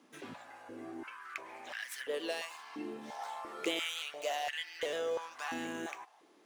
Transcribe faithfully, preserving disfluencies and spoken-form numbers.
I said it like, they ain't gotta know about